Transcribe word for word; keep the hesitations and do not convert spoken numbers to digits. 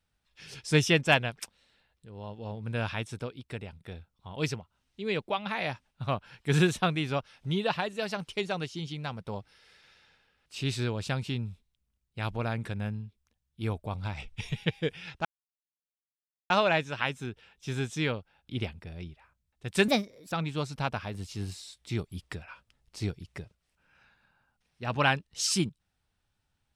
所以现在呢，我我我们的孩子都一个两个啊，为什么？因为有光害啊。可是上帝说，你的孩子要像天上的星星那么多。其实我相信亚伯兰可能也有光害，他后来的孩子其实只有一两个而已啦。真正上帝说是他的孩子，其实只有一个啦，只有一个。亚伯兰信，